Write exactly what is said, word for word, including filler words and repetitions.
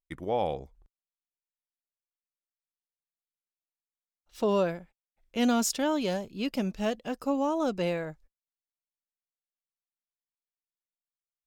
wall. four. In Australia, you can pet a koala bear.